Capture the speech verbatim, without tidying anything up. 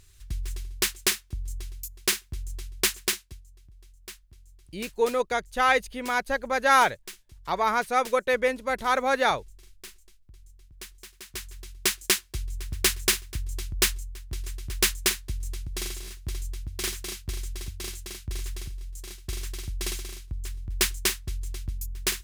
ई कोनो कक्षा अछि कि माछक बजार? आब अहाँ सभ गोटे बेंच पर ठाढ़ भऽ जाउ।